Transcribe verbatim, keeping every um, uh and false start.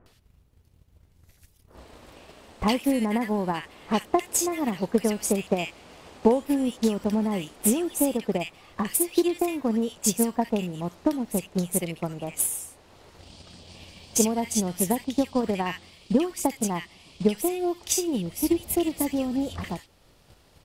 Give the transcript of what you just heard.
台風なな号は発達しながら北上していて、暴風域を伴い強い勢力で明日昼前後に静岡県に最も接近する見込みです。下田市の須崎漁港では漁師たちが漁船を岸に結びつける作業に当たって